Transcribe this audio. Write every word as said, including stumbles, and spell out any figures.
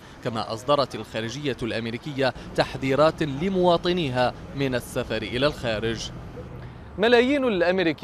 كما أصدرت الخارجية الأمريكية تحذيرات لمواطنيها من السفر إلى الخارج. ملايين الأمريكيين